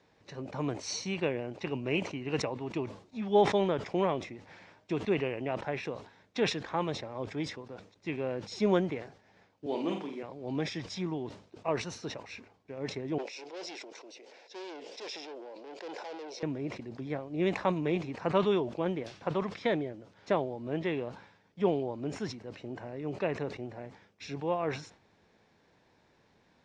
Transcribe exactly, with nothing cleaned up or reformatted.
他们七个人，这个媒体这个角度就一窝蜂的冲上去，就对着人家拍摄，这是他们想要追求的这个新闻点。我们不一样，我们是记录二十四小时，而且用直播技术出去，所以这是我们跟他们一些媒体的不一样，因为他们媒体他他都有观点，他都是片面的，像我们这个用我们自己的平台，用盖特平台直播二十四。